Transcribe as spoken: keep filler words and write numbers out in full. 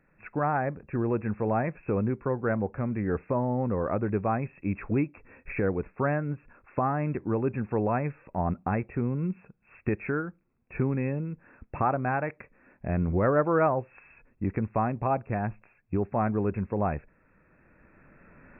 Subscribe to Religion for Life so a new program will come to your phone or other device each week. Share with friends. Find Religion for Life on iTunes, Stitcher, TuneIn, Podomatic, and wherever else you can find podcasts, you'll find Religion for Life.